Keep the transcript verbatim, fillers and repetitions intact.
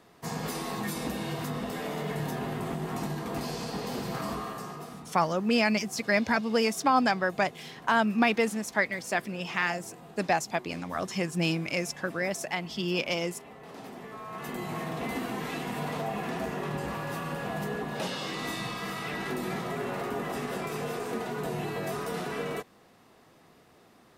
Follow me on Instagram, probably a small number, but um, my business partner, Stephanie, has the best puppy in the world. His name is Kerberos, and he is